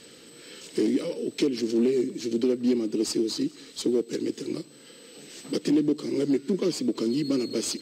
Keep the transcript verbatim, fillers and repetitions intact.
et auquel je voulais, je voudrais bien m'adresser aussi, ce qui va permettre là. Mais pourquoi c'est Bokangi Banabasi